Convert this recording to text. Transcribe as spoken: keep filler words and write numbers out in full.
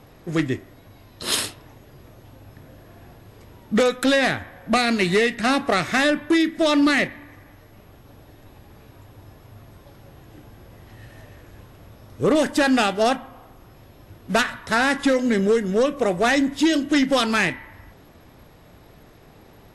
វិញទេដឺក្លែបាននិយាយថាប្រហែលពីរពាន់ម៉ែត្ររស់ចន្ទវត្តដាក់ថាជ្រុងនីមួយៗប្រវែងជាងពីរពាន់ម៉ែត្រ